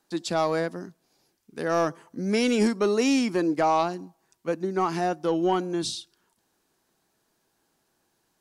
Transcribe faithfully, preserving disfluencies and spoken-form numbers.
However, there are many who believe in God but do not have the oneness